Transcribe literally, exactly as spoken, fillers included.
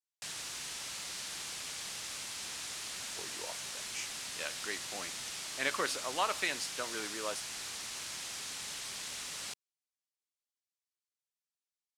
before you off the bench. Yeah, great point. And of course, a lot of fans don't really realize